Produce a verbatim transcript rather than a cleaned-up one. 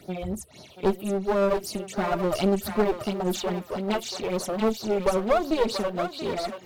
plans if you were to travel, and it's great promotion for next year. So hopefully there will be a show next year.